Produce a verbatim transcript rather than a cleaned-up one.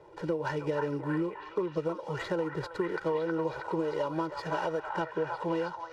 hadda waxay gaareen guulo dhul badan oo shalay dastuur qawaaniin lagu xukumay maanta sharciyada kitaabka lagu xukumaya